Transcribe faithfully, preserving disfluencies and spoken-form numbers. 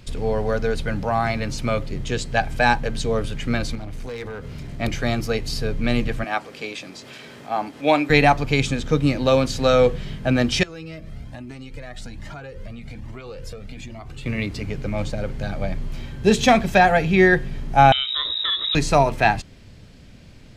or whether it's been brined and smoked, it just, that fat absorbs a tremendous amount of flavor and translates to many different applications. Um, one great application is cooking it low and slow and then chilling it, and then you can actually cut it and you can grill it, so it gives you an opportunity to get the most out of it that way. This chunk of fat right here, uh, really solid fat.